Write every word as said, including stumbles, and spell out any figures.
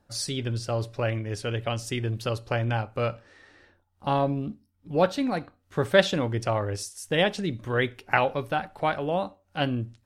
see themselves playing this or they can't see themselves playing that. But um, watching like professional guitarists, they actually break out of that quite a lot and